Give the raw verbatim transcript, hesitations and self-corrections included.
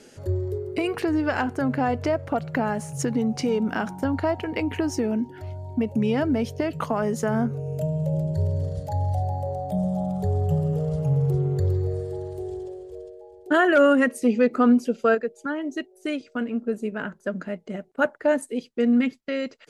Inklusive Achtsamkeit, der Podcast zu den Themen Achtsamkeit und Inklusion. Mit mir, Mechthild Kreuser. Hallo, herzlich willkommen zu Folge zweiundsiebzig von Inklusive Achtsamkeit, der Podcast. Ich bin Mechthild